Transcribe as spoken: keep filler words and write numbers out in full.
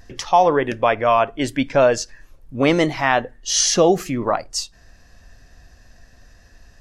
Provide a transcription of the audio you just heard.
tolerated by God is because women had so few rights.